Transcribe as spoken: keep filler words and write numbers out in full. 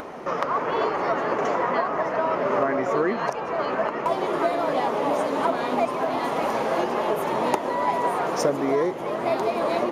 ninety-three. seventy-eight.